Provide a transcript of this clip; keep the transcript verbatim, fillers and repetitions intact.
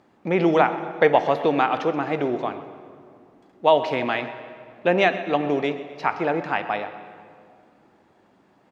ไม่รู้ล่ะไปบอกคอสตูมมาเอาชุดมาให้ดูก่อนว่าโอเคไหมแล้วเนี่ยลองดูดิฉากที่แล้วที่ถ่ายไปอ่ะ